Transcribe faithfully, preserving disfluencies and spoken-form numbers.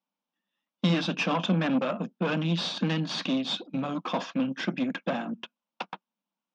He is a charter member of Bernie Senensky's Moe Koffman tribute band.